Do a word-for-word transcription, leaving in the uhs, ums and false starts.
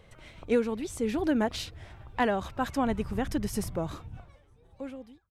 Et aujourd'hui, c'est jour de match. Alors, partons à la découverte de ce sport. Aujourd'hui...